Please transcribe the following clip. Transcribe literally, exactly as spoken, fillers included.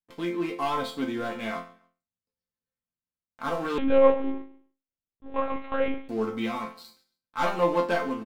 completely honest with you right now. I don't really know what I'm praying for, to be honest. I don't know what that would